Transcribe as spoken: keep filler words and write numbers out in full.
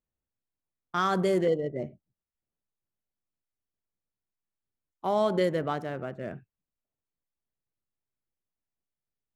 아, 네네네네. 어, 네네, 맞아요, 맞아요.